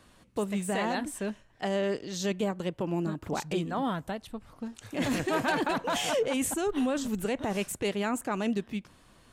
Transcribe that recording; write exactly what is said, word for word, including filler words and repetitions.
pas vivable, ça. Euh, je garderai pas mon emploi. J'ai des noms en tête, je sais pas pourquoi. Et ça, moi, je vous dirais par expérience quand même depuis